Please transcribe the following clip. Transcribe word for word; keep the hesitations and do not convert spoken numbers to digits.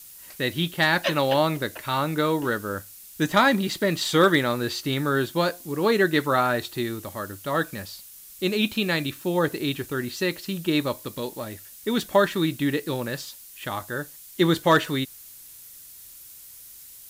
that he captained along the Congo River. The time he spent serving on this steamer is what would later give rise to the Heart of Darkness. In eighteen ninety-four, at the age of thirty-six, he gave up the boat life. It was partially due to illness, shocker. It was partially